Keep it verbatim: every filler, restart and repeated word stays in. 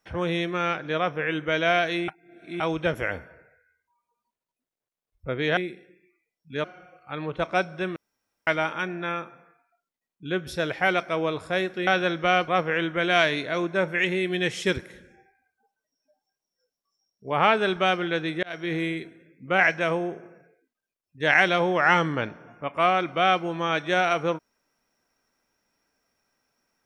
نحوهما لرفع البلاء أو دفعه، ففي المتقدم على أن لبس الحلقة والخيط هذا الباب رفع البلاء أو دفعه من الشرك، وهذا الباب الذي جاء به بعده جعله عاما، فقال: باب ما جاء في